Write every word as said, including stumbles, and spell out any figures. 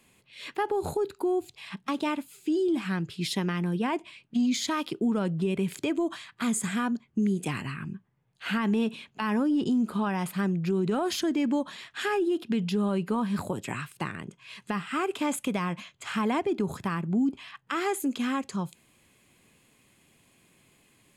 و با خود گفت اگر فیل هم پیش من آید بیشک او را گرفته و از هم می‌درم. همه برای این کار از هم جدا شده و هر یک به جایگاه خود رفتند و هر کس که در طلب دختر بود عزم کرد تا